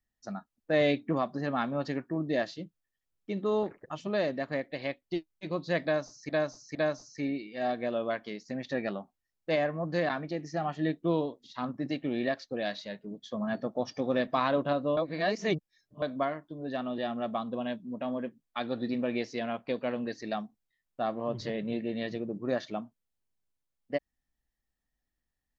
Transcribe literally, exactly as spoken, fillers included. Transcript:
না, তাই একটু ভাবতেছিলাম আমি হচ্ছে একটু ট্যুর দিয়ে আসি। কিন্তু আসলে দেখো একটা হেক্টিক হচ্ছে একটা সিটা সিটা সি গেল বা কি সেমিস্টার গেল। তো এর মধ্যে আমি চাইতেছিলাম আসলে একটু শান্তিতে একটু রিল্যাক্স করে আসি আর কি, বুঝছো? মানে এত কষ্ট করে পাহাড়ে ওঠা তো গেছি একবার, তুমি তো জানো যে আমরা বান্দরবানে মোটামুটি আগে দুই তিনবার গেছি, আমরা কেওক্রাডং গেছিলাম, তারপর হচ্ছে নীলগিরি নিয়ে কিন্তু ঘুরে আসলাম।